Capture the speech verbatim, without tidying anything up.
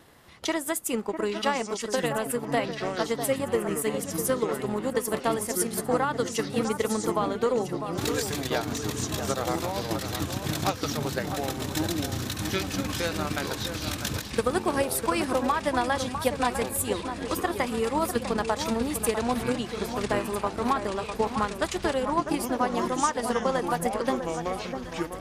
Через застінку проїжджає по чотири рази в день. Каже, це єдиний заїзд в село, тому люди зверталися в сільську раду, щоб їм відремонтували дорогу. Сім'я. До Великогаївської громади належить п'ятнадцять сіл. У стратегії розвитку на першому місці ремонт доріг, розповідає голова громади Олег Кохман. За чотири роки існування громади зробили двадцять один